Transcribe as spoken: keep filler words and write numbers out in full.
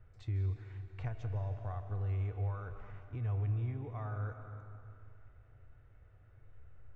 to catch a ball properly, or, you know, when you are